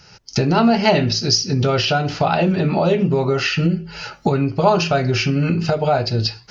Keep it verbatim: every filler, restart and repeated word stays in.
Der Name Helms ist in Deutschland vor allem im Oldenburgischen und Braunschweigischen verbreitet.